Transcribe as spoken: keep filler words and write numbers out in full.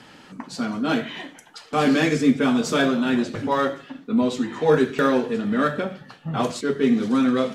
Silent Night. Time magazine found that Silent Night is by far the most recorded carol in America, outstripping the runner-up